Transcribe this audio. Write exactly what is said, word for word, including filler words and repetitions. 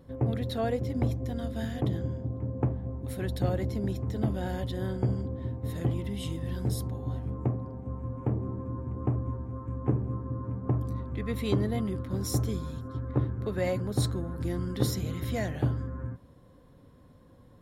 Och du tar dig till mitten av världen. Och för att ta dig till mitten av världen följer du djurens spår. Du befinner dig nu på en stig på väg mot skogen du ser i fjärran.